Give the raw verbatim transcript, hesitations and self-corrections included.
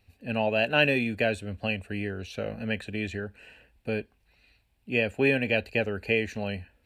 and all that. And I know you guys have been playing for years, so it makes it easier. But, yeah, if we only got together occasionally,